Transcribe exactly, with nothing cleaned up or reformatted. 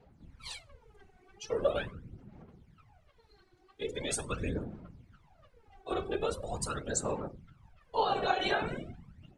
छोड़ दो भाई, एक दिन ये सब बदलेगा और अपने पास बहुत सारा पैसा होगा और गाड़ियां भी।